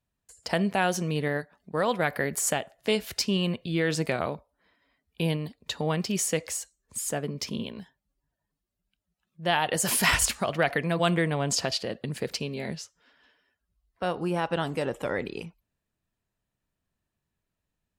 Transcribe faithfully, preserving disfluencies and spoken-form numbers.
ten thousand meter world record set fifteen years ago in twenty-six seventeen. That is a fast world record. No wonder no one's touched it in fifteen years. But we have it on good authority.